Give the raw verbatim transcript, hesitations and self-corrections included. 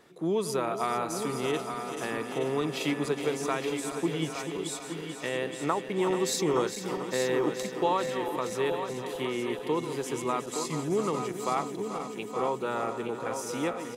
recusa a se unir é, com antigos adversários políticos. É, na opinião do senhor, é, o que pode fazer com que todos esses lados se unam de fato em prol da democracia